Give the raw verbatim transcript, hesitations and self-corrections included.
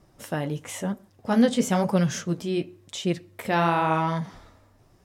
Felix, quando ci siamo conosciuti circa